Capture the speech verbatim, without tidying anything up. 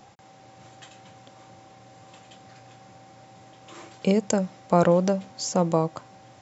это порода собак